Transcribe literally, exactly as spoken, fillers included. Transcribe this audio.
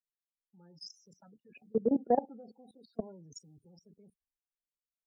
mas você sabe que eu cheguei bem perto das construções, assim, então você tem